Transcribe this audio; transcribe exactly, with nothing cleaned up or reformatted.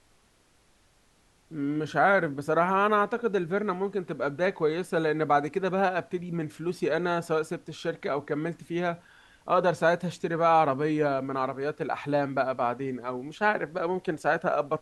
مش عارف بصراحة، أنا أعتقد الفيرنا ممكن تبقى بداية كويسة، لأن بعد كده بقى أبتدي من فلوسي أنا، سواء سبت الشركة أو كملت فيها. أقدر ساعتها أشتري بقى عربية من عربيات الأحلام بقى بعدين، أو مش عارف بقى، ممكن ساعتها أبقى